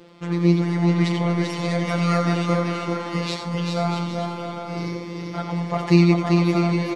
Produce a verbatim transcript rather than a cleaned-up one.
Compartir